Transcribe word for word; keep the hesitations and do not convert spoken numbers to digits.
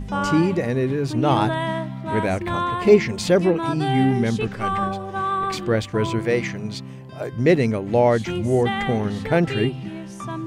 guaranteed, and it is not without complications. Several E U member countries expressed reservations, admitting a large war-torn country